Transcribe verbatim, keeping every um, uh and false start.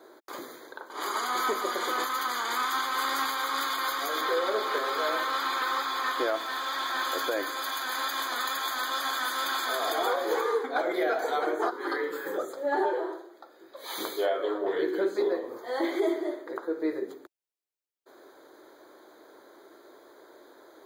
Yeah, I think. Oh, yeah, that was very nice. Yeah, they're way it could be the, it could be the